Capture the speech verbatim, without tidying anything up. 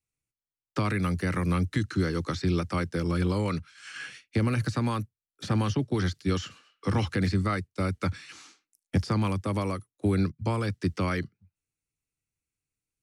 tarinankerronnan kykyä, joka sillä taiteenlajilla on. Hieman ehkä samaan, samaan sukuisesti, jos rohkenisin väittää, että, että samalla tavalla kuin baletti tai